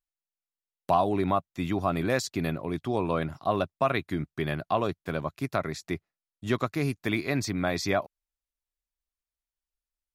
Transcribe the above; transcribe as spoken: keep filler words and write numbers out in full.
Pauli Matti Juhani Leskinen oli tuolloin alle parikymppinen aloitteleva kitaristi, joka kehitteli ensimmäisiä